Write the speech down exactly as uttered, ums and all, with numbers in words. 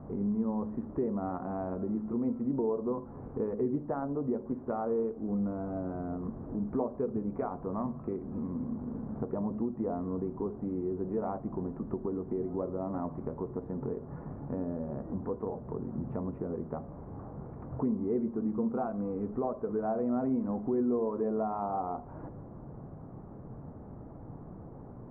il mio sistema eh, degli strumenti di bordo, eh, evitando di acquistare un, uh, un plotter dedicato, no? Che mh, sappiamo tutti hanno dei costi esagerati, come tutto quello che riguarda la nautica costa sempre eh, un po' troppo, diciamoci la verità. Quindi evito di comprarmi il plotter della Re Marine o quello della